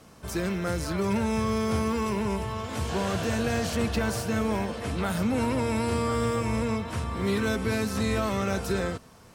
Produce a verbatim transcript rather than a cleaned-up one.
مظلوم با دل شکسته و محمود میره به زیارت